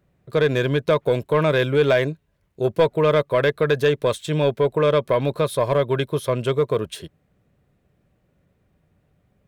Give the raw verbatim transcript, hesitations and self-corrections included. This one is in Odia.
ରେ ନିର୍ମିତ କୋଙ୍କଣ ରେଲୱେ ଲାଇନ୍ ଉପକୂଳର କଡ଼େ କଡ଼େ ଯାଇ ପଶ୍ଚିମ ଉପକୂଳର ପ୍ରମୁଖ ସହରଗୁଡ଼ିକୁ ସଂଯୋଗ କରୁଛି ।